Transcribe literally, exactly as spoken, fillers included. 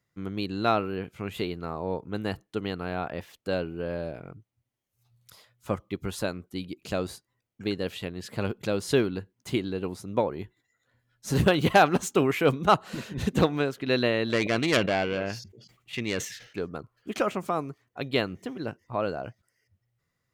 med millar från Kina, och med netto menar jag efter eh, fyrtio procent i klaus, vidareförsäljningsklausul till Rosenborg. Så det var en jävla stor summa de skulle lä- lägga ner där, eh, kinesisk klubben. Det är klart som fan agenten ville ha det där.